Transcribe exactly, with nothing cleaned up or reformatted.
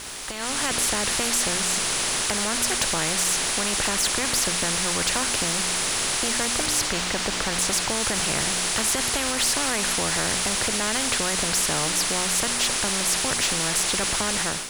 They all had sad faces, and once or twice, when he passed groups of them who were talking, he heard them speak of the Princess Goldenhair, as if they were sorry for her and could not enjoy themselves while such a misfortune rested upon her.